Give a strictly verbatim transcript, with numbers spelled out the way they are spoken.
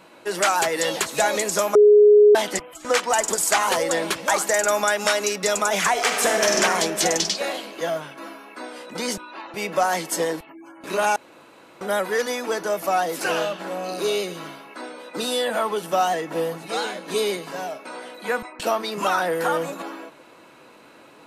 is riding. Diamonds on my look like Poseidon. I stand on my money, then my height it turn to nine ten. Yeah, these be biting. I'm not really with the fighting. Yeah, me and her was vibing. Yeah, your call me Myron.